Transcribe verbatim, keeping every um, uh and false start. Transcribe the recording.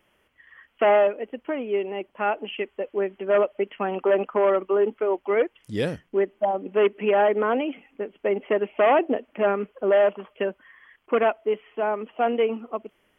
So it's a pretty unique partnership that we've developed between Glencore and Bloomfield Group. Yeah. With um, V P A money that's been set aside, and it um, allows us to put up this um, funding opportunity